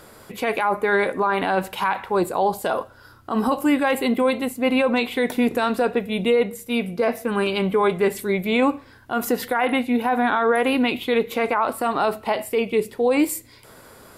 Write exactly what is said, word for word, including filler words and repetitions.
check out their line of cat toys also. Um, hopefully you guys enjoyed this video. Make sure to thumbs up if you did. Steve definitely enjoyed this review. Um, subscribe if you haven't already. Make sure to check out some of Pet Stage's toys.